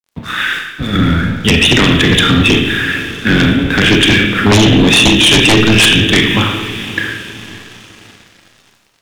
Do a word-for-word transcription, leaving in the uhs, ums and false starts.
呃，也提到了这个场景，呃，它是指可以摩西直接跟神对话。